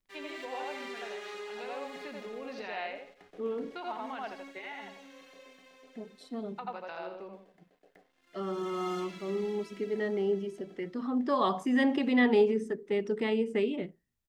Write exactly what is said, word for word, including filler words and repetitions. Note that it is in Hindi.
बहुत अगर वो मुझसे दूर जाए तो हम मर सकते हैं। अच्छा, अब बता दो तुम। आ, हम उसके बिना नहीं जी सकते, तो हम तो ऑक्सीजन के बिना नहीं जी सकते, तो क्या ये सही है?